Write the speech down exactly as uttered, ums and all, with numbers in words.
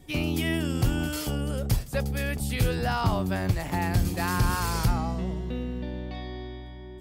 asking you to put your love in hand out.